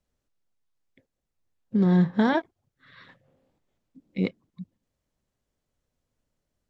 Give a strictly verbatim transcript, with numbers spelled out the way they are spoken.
Ajá. eh,